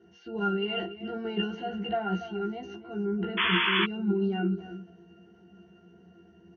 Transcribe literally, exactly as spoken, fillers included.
su haber numerosas grabaciones con un repertorio muy amplio.